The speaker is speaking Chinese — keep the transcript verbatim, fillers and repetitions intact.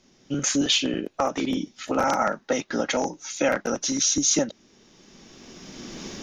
因斯是奥地利福拉尔贝格州费尔德基希县的